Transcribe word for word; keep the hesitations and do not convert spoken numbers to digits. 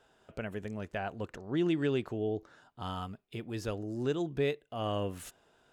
and everything like that looked really, really cool. Um, it was a little bit of